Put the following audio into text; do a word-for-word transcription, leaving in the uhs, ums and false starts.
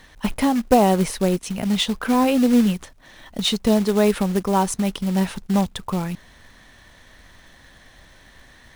I can't bear this waiting, and I shall cry in a minute." And she turned away from the glass, making an effort not to cry.